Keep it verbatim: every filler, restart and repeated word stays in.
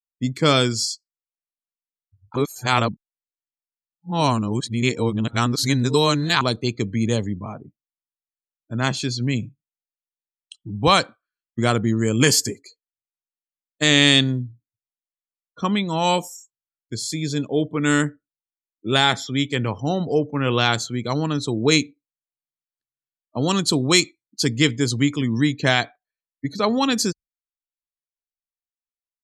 because out of oh no, it's the organ the door now like they could beat everybody. And that's just me. But we got to be realistic. And coming off the season opener last week and the home opener last week, I wanted to wait. I wanted to wait to give this weekly recap because I wanted to